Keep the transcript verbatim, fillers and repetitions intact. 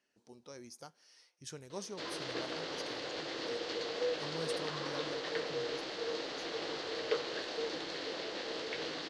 punto de vista y su negocio. Sin embargo, pues, en nuestro modelo